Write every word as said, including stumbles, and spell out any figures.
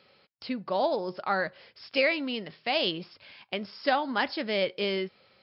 two goals are staring me in the face. And so much of it is